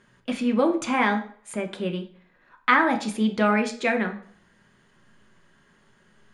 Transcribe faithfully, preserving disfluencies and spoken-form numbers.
"If you won't tell," said Katy, "I'll let you see Dorry's journal."